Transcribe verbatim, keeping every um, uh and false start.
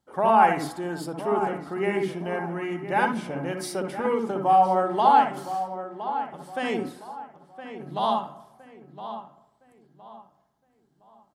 Christ is the truth of creation and redemption. It's the truth of our life, of faith, love.